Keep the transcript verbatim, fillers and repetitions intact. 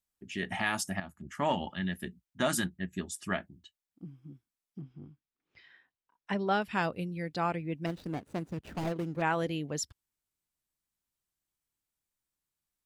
which it has to have control. And if it doesn't, it feels threatened. Mm-hmm. Mm-hmm. I love how in your daughter, you had mentioned that sense of trilinguality was